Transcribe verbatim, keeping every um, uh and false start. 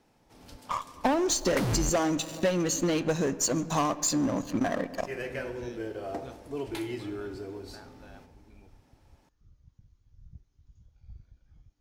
Olmsted designed famous neighborhoods and parks in North America. Yeah, they got a little bit, uh, a little bit easier as it was